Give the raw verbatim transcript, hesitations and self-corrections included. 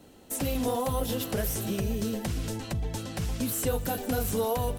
Если можешь, прости, и все как назло